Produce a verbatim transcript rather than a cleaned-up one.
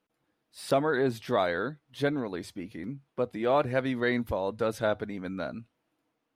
Summer is drier, generally speaking, but the odd heavy rainfall does happen even then.